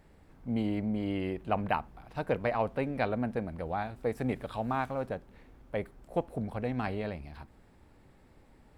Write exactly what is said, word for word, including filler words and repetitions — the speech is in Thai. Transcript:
มีมีลำดับถ้าเกิดไปเอาติ้งกันแล้วมันจะเหมือนกับว่าไปสนิทกับเขามากแล้วเราจะไปควบคุมเขาได้ไหมอะไรอย่างเงี้ยครับ